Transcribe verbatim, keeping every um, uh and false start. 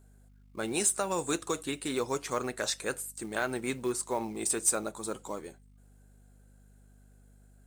Мені стало видко тільки його чорний кашкет з тьмяним відблиском місяця на козиркові.